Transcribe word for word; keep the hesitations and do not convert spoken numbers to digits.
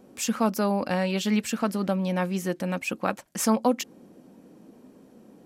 przychodzą, jeżeli przychodzą do mnie na wizytę na przykład, są oczy